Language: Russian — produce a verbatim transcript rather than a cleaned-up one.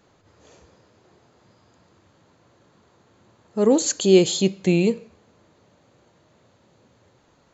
русские хиты